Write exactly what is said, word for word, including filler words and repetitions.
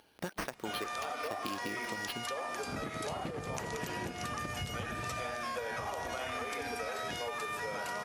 That settles it, said the idiot version.